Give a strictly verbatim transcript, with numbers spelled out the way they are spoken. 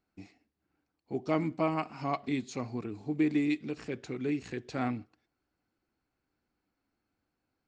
Ho kampa ha etswa hore ho be le lekgetho le ikgethang